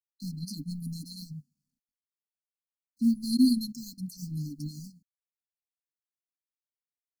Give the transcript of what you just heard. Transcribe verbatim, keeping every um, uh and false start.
ผ่านมาถึงวันนี้ได้ตอนนี้เรื่องนั้นกลายเป็นข่าวใหญ่ไปแล้ว